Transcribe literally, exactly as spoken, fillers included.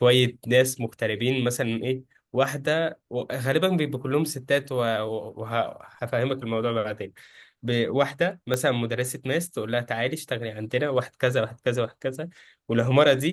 شوية ناس مغتربين مثلا ايه، واحدة غالبا بيبقوا كلهم ستات، وهفهمك الموضوع بعدين. بواحدة مثلا مدرسة ماس تقول لها تعالي اشتغلي عندنا، واحد كذا واحد كذا واحد كذا، والعمارة دي